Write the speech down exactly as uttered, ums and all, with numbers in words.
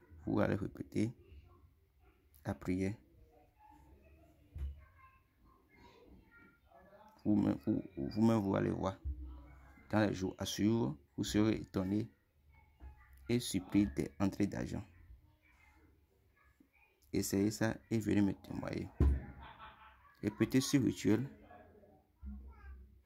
Vous allez répéter la prière. Vous-même, vous, vous-même, vous allez voir. Dans les jours à suivre, vous serez étonné et surpris des entrées d'argent. Essayez ça et venez me témoigner. Répétez ce rituel